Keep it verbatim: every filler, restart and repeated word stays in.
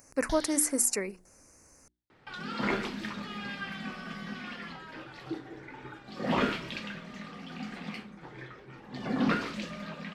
But what is history?